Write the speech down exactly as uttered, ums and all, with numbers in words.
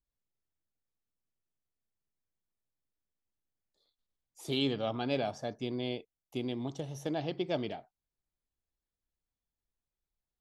Sí, de todas maneras, o sea, tiene, tiene muchas escenas épicas. Mira,